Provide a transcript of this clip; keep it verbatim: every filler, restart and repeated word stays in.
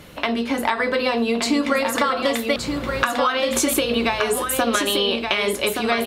And because everybody on YouTube raves about this thing, I wanted to save you guys some money, and if you guys